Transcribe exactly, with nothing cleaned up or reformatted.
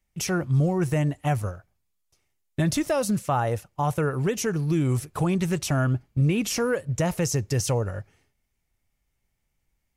more than ever. Now, in two thousand five, author Richard Louv coined the term nature deficit disorder.